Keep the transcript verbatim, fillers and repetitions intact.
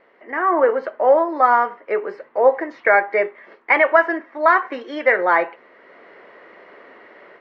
No, it was all love. It was all constructive. And it wasn't fluffy either, like,